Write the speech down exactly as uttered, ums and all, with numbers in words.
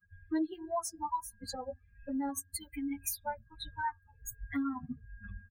When he was in the hospital, the nurse took an X-ray photograph of his arm.